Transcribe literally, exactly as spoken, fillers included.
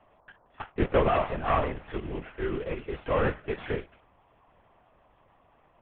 This allows an audience to move through a historic district